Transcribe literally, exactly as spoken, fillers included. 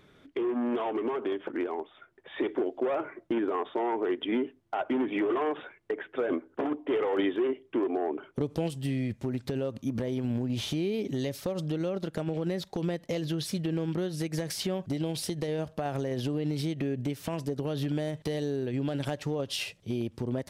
énormément d'influence. C'est pourquoi ils en sont réduits à une violence extrême pour terroriser tout le monde. Réponse du politologue Ibrahim Mouiché. Les forces de l'ordre camerounaises commettent elles aussi de nombreuses exactions dénoncées d'ailleurs par les O N G de défense des droits humains telles Human Rights Watch. Et pour mettre